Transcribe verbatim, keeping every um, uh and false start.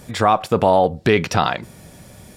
dropped the ball big time.